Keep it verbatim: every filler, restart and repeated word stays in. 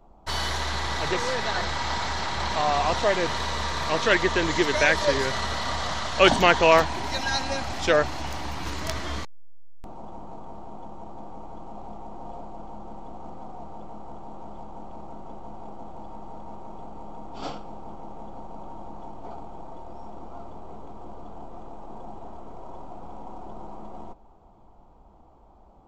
I guess uh, I'll try to I'll try to get them to give it back to you. Oh, it's my car. Sure.